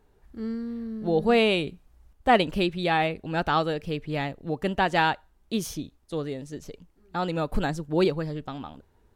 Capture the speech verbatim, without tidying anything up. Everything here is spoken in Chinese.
嗯，我会带领 K P I， 我们要达到这个 K P I， 我跟大家一起做这件事情，然后你们有困难是我也会下去帮忙的。